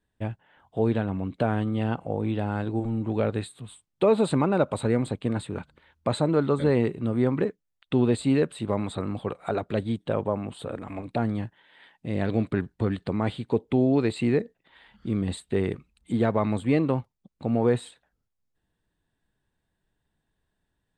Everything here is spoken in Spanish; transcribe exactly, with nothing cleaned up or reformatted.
o ir a la montaña, o ir a algún lugar de estos. Toda esa semana la pasaríamos aquí en la ciudad. Pasando el dos de noviembre, tú decides si vamos a lo mejor a la playita o vamos a la montaña, eh, algún pue- pueblito mágico, tú decides y me este, y ya vamos viendo. ¿Cómo ves?